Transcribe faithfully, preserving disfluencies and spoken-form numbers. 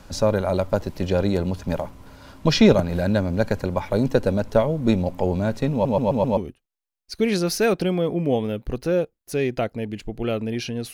مسار العلاقات التجارية المثمرة، مشيرا إلى أن مملكة البحرين تتمتع بمقومات و... Скоріше за все, отримує умовне, проте це і так найбільш популярне рішення